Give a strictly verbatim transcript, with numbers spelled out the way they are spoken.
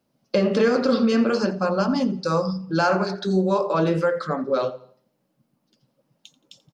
Entre otros miembros del Parlamento, largo estuvo Oliver Cromwell.